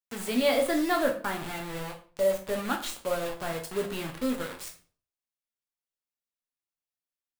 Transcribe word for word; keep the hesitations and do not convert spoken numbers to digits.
Zinnia is another pine annual that has been much spoiled by its would-be improvers.